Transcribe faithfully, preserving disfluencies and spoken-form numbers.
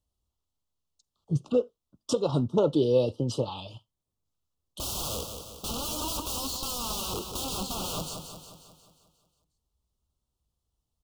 这这个很特别，听起来。